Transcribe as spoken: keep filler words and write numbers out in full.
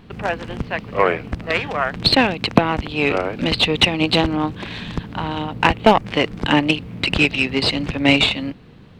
The President's Secretary. Oh, yeah. There you are. Sorry to bother you, right. Mister Attorney General. Uh, I thought that I need to give you this information.